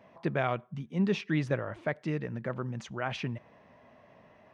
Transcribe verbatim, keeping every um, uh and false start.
about the industries that are affected and the government's rationale